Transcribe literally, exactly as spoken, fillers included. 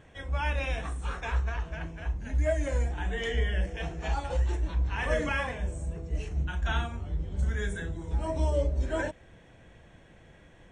You there yet? I there yet. I there I come two days ago. No go. You know.